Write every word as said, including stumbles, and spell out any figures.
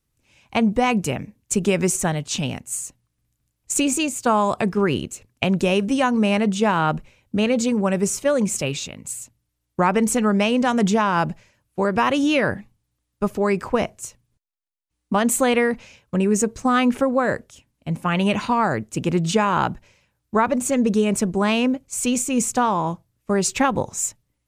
and begged him to give his son a chance. C C Stahl agreed and gave the young man a job managing one of his filling stations. Robinson remained on the job for about a year before he quit. Months later, when he was applying for work and finding it hard to get a job, Robinson began to blame C C Stahl for his troubles.